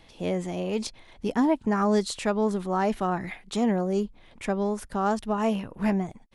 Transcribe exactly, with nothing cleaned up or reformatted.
his age, the unacknowledged troubles of life are, generally, troubles caused by women.